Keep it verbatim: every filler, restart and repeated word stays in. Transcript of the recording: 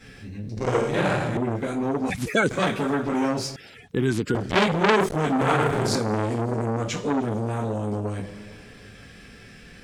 Mm-hmm. But yeah, we've gotten old like that, like everybody else. It is a trip. Babe Ruth would not have been seventy. He would have been much older than that along the way.